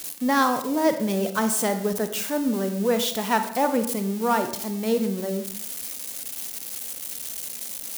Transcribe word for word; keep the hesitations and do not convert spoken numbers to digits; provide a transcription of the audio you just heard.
Now let me, I said with a trembling wish to have everything right and maidenly,